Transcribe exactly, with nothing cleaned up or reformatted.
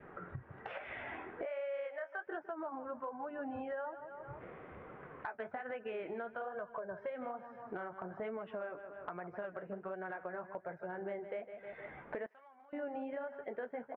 Eh, nosotros somos un grupo muy unido, a pesar de que no todos nos conocemos, no nos conocemos, yo a Marisol, por ejemplo, no la conozco personalmente, pero somos muy unidos, entonces